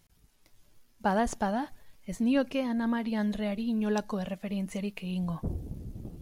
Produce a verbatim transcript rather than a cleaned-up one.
Badaezpada, ez nioke Ana Maria andreari inolako erreferentziarik egingo.